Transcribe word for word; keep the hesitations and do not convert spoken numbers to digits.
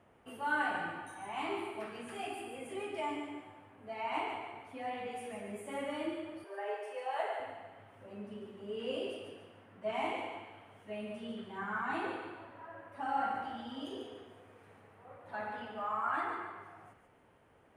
forty-five and forty-six is written. Then here it is twenty-seven. So write here twenty-eight, then twenty-nine, thirty, thirty-one,